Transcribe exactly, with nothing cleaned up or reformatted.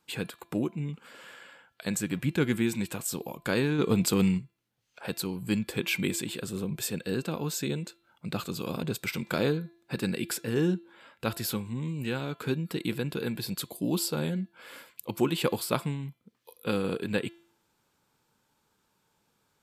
ich halt geboten. Einzelgebieter gewesen. Ich dachte so, oh geil. Und so ein, halt so Vintage-mäßig, also so ein bisschen älter aussehend. Und dachte so, ah, das ist bestimmt geil. Hätte eine X L. Dachte ich so, hm, ja, könnte eventuell ein bisschen zu groß sein. Obwohl ich ja auch Sachen äh, in der X